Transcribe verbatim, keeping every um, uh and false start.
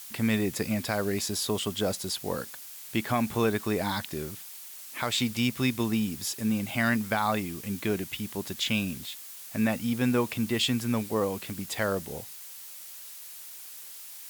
committed to anti-racist social justice work, become politically active, how she deeply believes in the inherent value and good of people to change, and that even though conditions in the world can be terrible,